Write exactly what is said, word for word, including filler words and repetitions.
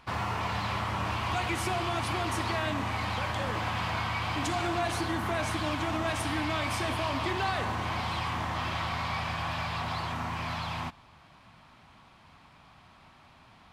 Thank you so much once again. Thank you. Enjoy the rest of your festival. Enjoy the rest of your night. Safe home. Good night.